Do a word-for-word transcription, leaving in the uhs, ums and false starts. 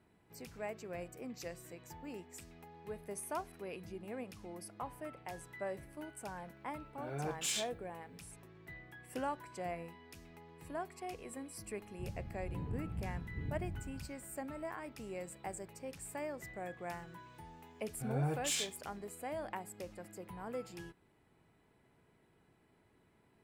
to graduate in just six weeks, with the software engineering course offered as both full-time and part-time programs. FlockJ. FlockJ isn't strictly a coding bootcamp, but it teaches similar ideas as a tech sales program. It's more focused on the sale aspect of technology